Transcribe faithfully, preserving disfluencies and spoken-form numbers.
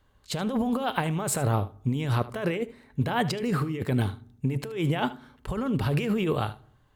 ᱪᱟᱸᱫᱳ ᱵᱚᱸᱜᱟ ᱟᱭᱢᱟ ᱥᱟᱨᱦᱟᱣ, ᱱᱤᱭᱟᱹ ᱦᱟᱯᱛᱟ ᱨᱮ ᱫᱟᱜ ᱡᱟᱹᱲᱤ ᱦᱩᱭ ᱟᱠᱟᱱᱟ᱾ ᱱᱤᱛᱚᱜ ᱤᱧᱟᱹᱜ ᱯᱷᱚᱞᱚᱱ ᱵᱷᱟᱜᱮ ᱦᱩᱭᱩᱜᱼᱟ᱾